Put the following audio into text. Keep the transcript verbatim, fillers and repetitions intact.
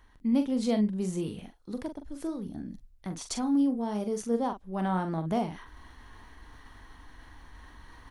Negligent vizier, look at the pavilion, and tell me why it is lit up when I am not there.